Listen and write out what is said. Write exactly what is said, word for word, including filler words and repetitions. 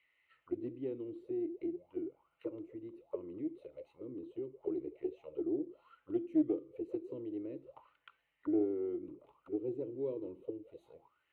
Le débit annoncé est de quarante-huit litres par minute, c'est le maximum bien sûr pour l'évacuation de l'eau. Le tube fait sept cents millimètres. Le, le réservoir dans le fond fait